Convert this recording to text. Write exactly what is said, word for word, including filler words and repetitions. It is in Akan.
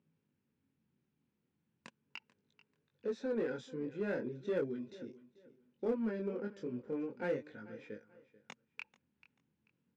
Esiane asomdwe a ne gyaa wɔ nti, wɔman no atumpɔn ayɛ krabɛhwɛ.